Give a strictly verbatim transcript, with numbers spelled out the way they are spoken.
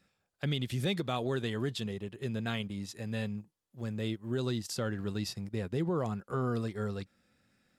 I mean, if you think about where they originated in the nineties, and then when they really started releasing, yeah, they were on early, early